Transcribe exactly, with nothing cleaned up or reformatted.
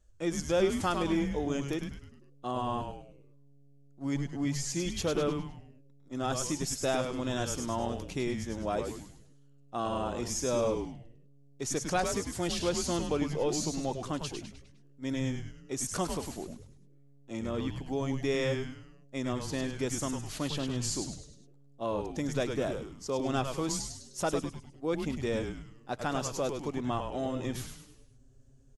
It's very family oriented. Um, we we see each other. You know, I see the staff more than I see my own kids and wife. Uh, it's a it's a classic French restaurant, but it's also more country, meaning it's comfort food. You know, you could go in there, you know what I'm saying, get some French onion soup, or things like that. So when I first started working there, I kind of started putting my own inf